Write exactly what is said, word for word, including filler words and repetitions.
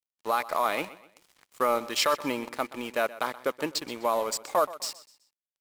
black eye from the sharpening company that backed up into me while I was parked